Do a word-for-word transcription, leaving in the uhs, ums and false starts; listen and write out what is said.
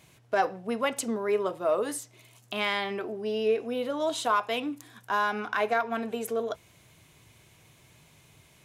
But we went to Marie Laveau's and we, we did a little shopping. Um, I got one of these little